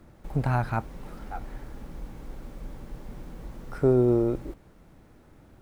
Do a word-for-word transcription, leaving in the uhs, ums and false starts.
คุณตาครับคือ